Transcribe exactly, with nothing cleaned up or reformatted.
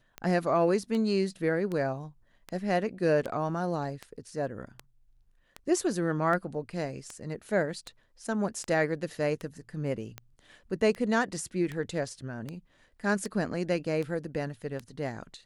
I have always been used very well, have had it good all my life, et cetera. This was a remarkable case, and at first somewhat staggered the faith of the committee, but they could not dispute her testimony. Consequently, they gave her the benefit of the doubt.